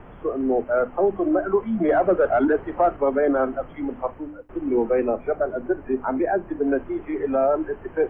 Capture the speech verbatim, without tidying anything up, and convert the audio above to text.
انه صوت المألوئية ابدا الاتفاق ما بين الاقليم الخرطوم السني وبين جبل الدرزي عم بيؤدي بالنتيجه الى الاتفاق